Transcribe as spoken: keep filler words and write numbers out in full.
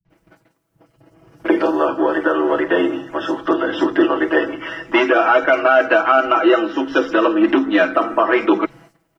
Allah walidal walidaini, masuk suhtil walidaini. Tidak akan ada anak yang sukses dalam hidupnya tanpa ridho